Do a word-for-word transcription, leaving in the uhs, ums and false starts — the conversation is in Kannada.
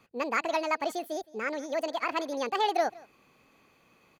ನನ್ನ ದಾಖಲೆಗಳನ್ನೆಲ್ಲ ಪರಿಶೀಲಿಸಿ ನಾನು ಈ ಯೋಜನೆಗೆ ಅರ್ಹನಿದ್ದೀನಿ ಅಂತ ಹೇಳಿದ್ರು.